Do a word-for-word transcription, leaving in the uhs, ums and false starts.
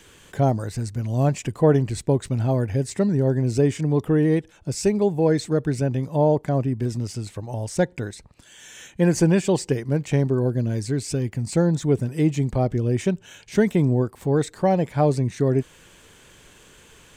Commerce has been launched. According to spokesman Howard Hedstrom, the organization will create a single voice representing all county businesses from all sectors. In its initial statement, chamber organizers say concerns with an aging population, shrinking workforce, chronic housing shortage,